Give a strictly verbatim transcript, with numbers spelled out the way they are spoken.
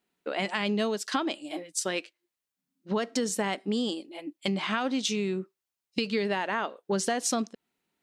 and I know it's coming. And it's like, what does that mean? And and how did you figure that out? Was that something